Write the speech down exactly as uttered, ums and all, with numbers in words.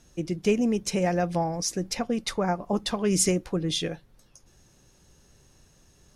et de délimiter à l'avance le territoire autorisé pour le jeu.